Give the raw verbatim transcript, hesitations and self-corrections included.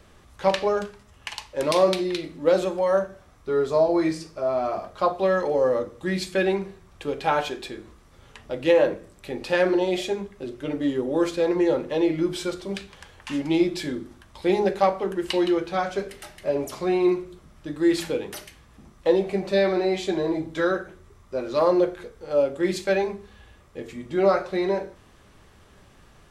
coupler, and on the reservoir there is always a coupler or a grease fitting to attach it to. Again, contamination is going to be your worst enemy on any lube systems. You need to clean the coupler before you attach it and clean the grease fitting. Any contamination, any dirt that is on the uh, grease fitting, if you do not clean it,